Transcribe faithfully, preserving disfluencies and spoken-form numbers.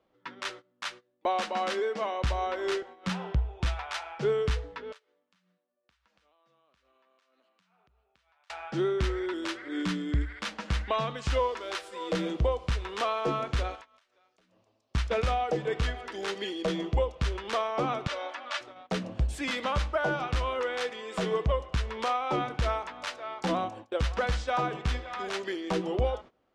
Baba eh, baba eh. Eh. Eh, eh. Mommy show mercy, boku maka. The love you they give to me, they boku maka. See my prayer already, so boku maka. Uh, the pressure you give to me, they go up.